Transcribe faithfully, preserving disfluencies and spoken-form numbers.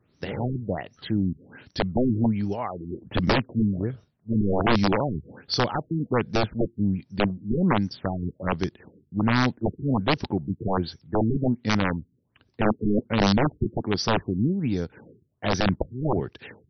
They had that to to be who you are, to make you, you know, who you are. So I think that that's what the, the women's side of it, you know, it's more difficult because they're living in a, in, in this particular social media as empowered.